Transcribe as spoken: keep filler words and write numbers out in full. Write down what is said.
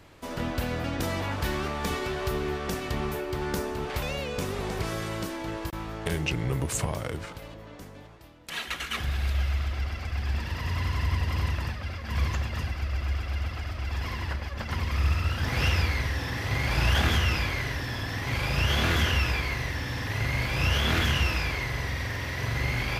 Engine number five.